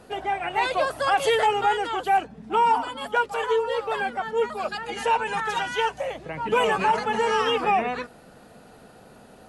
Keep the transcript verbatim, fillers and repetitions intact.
Que hagan esto, así no lo van a escuchar. No, yo perdí un hijo en Acapulco y saben lo que se siente. Duele más perder un hijo.